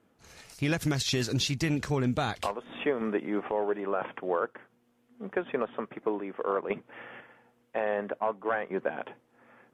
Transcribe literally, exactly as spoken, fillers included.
He left messages and she didn't call him back. I'll assume that you've already left work, because, you know, some people leave early, and I'll grant you that.